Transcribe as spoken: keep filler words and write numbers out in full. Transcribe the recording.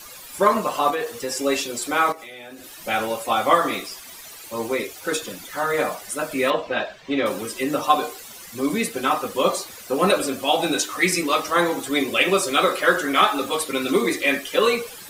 From The Hobbit, Desolation of Smaug, and Battle of Five Armies. Oh wait, Christian, Tauriel, is that the elf that, you know, was in the Hobbit movies but not the books? The one that was involved in this crazy love triangle between Legolas, another character not in the books but in the movies, and killing